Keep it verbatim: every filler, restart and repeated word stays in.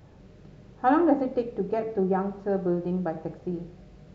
how long does it take to get to Yangtze Building by taxi